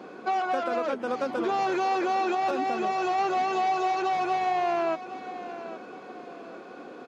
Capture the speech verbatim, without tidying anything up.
Cántalo, cántalo, cántalo. ¡Gol, gol, gol, gol, gol, gol, gol, gol, gol, gol!